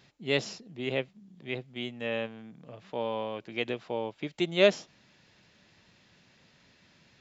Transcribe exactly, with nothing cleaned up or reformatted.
Yes, we have we have been um, uh, for together for fifteen years.